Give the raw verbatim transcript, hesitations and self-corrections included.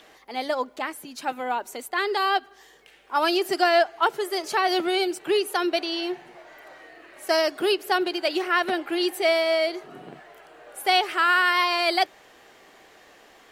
and a little gas each other up. So stand up. I want you to go opposite side of the rooms, greet somebody. So greet somebody that you haven't greeted. Say hi. Let